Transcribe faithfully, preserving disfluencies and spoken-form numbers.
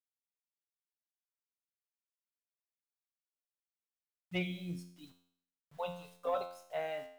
Sim, sim. Muitos históricos é,